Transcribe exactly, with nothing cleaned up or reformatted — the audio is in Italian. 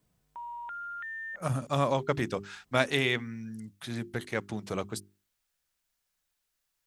Ah, ah, ho capito, ma ehm, così perché appunto la questione